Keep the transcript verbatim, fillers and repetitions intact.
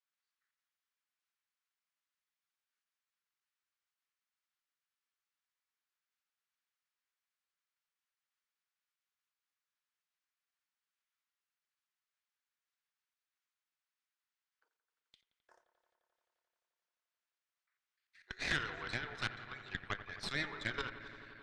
是的，我觉得有很多的一些观点，所以我觉得